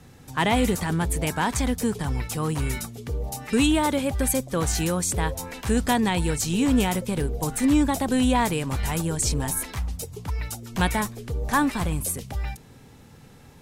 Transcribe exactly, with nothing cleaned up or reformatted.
あらゆる端末でバーチャル空間を共有。 ブイアール ヘッドセットを使用した空間内を自由に歩ける没入型 ブイアール へも対応します。またカンファレンス、